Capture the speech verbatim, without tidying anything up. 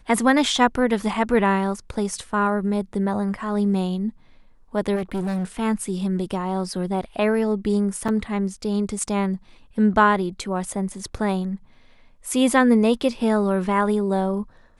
as when a shepherd of the Hebrides Isles, placed far amid the melancholy main, whether it be lone fancy him beguiles, or that aerial being sometimes deign to stand embodied to our senses plain, sees on the naked hill or valley low